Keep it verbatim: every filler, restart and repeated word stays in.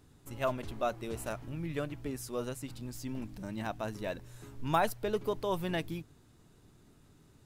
Se realmente bateu essa um milhão de pessoas assistindo simultânea, rapaziada. Mas pelo que eu tô vendo aqui,